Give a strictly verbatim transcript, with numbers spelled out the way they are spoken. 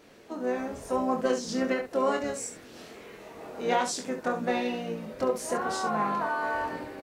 Né? Sou uma das diretoras e acho que também todos se apaixonaram.